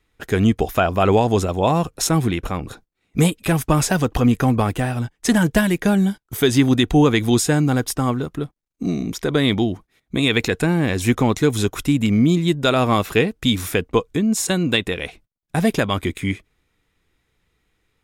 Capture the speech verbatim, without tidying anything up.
reconnu pour faire valoir vos avoirs sans vous les prendre. Mais quand vous pensez à votre premier compte bancaire, tu sais, dans le temps à l'école, là, vous faisiez vos dépôts avec vos scènes dans la petite enveloppe. Là. Hum, c'était bien beau. Mais avec le temps, ce vieux compte-là vous a coûté des milliers de dollars en frais, puis vous ne faites pas une scène d'intérêt. Avec la banque Q,